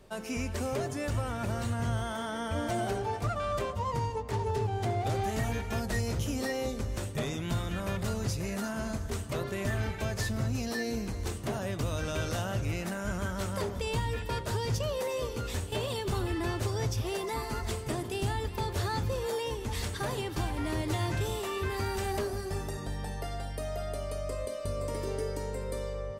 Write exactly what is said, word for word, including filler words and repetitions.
আখি খোঁজে বাহানা তোতে অল্প দেখিলে এই মন বুঝে না তোতে অল্প ছুঁইলে তাই ভালো লাগে না তোতে অল্প খুঁজিলে এই মন বুঝে না তোতে অল্প ভাবিলে হায় ভালো লাগে না।